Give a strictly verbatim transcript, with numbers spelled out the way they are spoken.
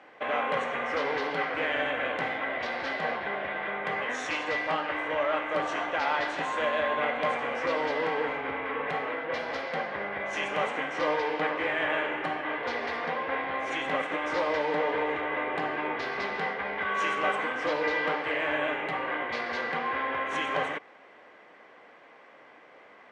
I've lost control again. And she's upon the floor, I thought she died. She said, I've lost control. She's lost control again. She's lost control. She's lost control again. She's lost control.